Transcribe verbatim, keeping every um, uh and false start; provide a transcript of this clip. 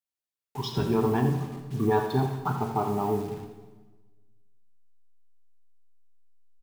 Posteriorment viatja a Cafarnaüm.